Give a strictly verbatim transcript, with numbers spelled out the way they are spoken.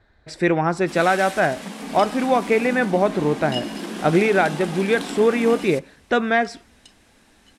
फिर वहाँ से चला जाता है और फिर वो अकेले में बहुत रोता है। अगली रात जब जूलियट सो रही होती है तब मैक्स